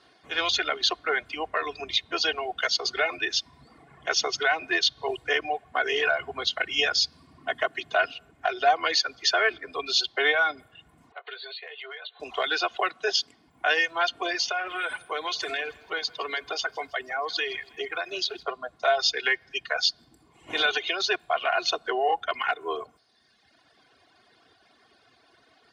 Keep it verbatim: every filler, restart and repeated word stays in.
Tenemos el aviso preventivo para los municipios de Nuevo Casas Grandes, Casas Grandes, Cuauhtémoc, Madera, Gómez Farías, La Capital, Aldama y Santa Isabel, en donde se esperan la presencia de lluvias puntuales a fuertes. Además puede estar, podemos tener pues tormentas acompañados de, de granizo y tormentas eléctricas. En las regiones de Parral, Satebo, Camargo,